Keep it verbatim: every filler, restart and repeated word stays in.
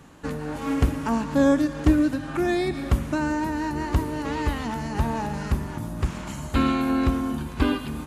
I heard it through the grapevine.